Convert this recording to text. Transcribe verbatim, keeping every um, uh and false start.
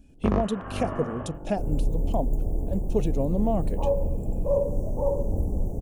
He wanted capital to patent the pump and put it on the market.